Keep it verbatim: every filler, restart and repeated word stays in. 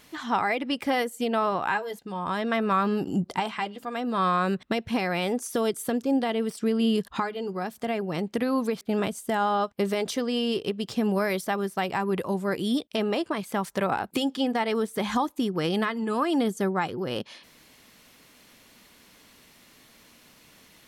hard because, you know, I was small and my mom, I hid it from my mom, my parents. So it's something that it was really hard and rough that I went through, risking myself. Eventually, it became worse. I was like, I would overeat and make myself throw up, thinking that it was the healthy way, not knowing it's the right way.